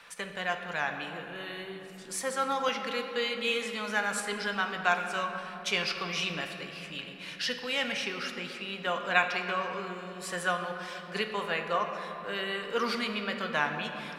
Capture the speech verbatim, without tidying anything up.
z temperaturami. Sezonowość grypy nie jest związana z tym, że mamy bardzo ciężką zimę w tej chwili. Szykujemy się już w tej chwili do, raczej do sezonu grypowego różnymi metodami.